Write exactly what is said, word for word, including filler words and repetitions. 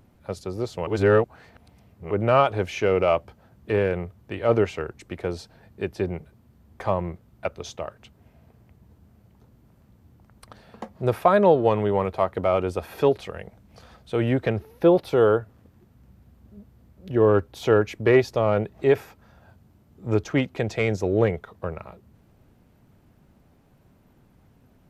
as does this one. Zero would not have showed up in the other search because it didn't come at the start. And the final one we want to talk about is a filtering. So you can filter your search based on if the tweet contains a link or not.